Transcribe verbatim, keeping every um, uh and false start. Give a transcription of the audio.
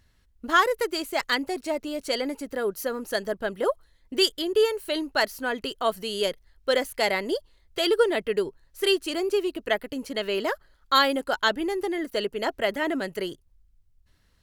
భారతదేశ అంతర్జాతీయ చలనచిత్ర ఉత్సవం సందర్భంలో the Indian film personality of the year పురస్కారాన్ని తెలుగు నటుడు శ్రీ చిరంజీవికి ప్రకటించిన వేళ ఆయనకు అభినందనలు తెలిపిన ప్రధాన మంత్రి